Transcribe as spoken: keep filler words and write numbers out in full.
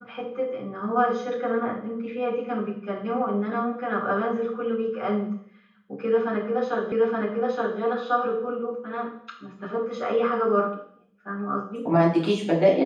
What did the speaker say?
حتة إن هو الشركة اللي أنا قدمت فيها دي كانوا بيتكلموا إن أنا ممكن أبقى بانزل كل ويك إند وكده، فأنا كده شغ فأنا كده شغالة الشهر كله، فأنا ما استفدتش أي حاجة برضه، يعني فاهمة قصدي؟ وما عندكيش بدائل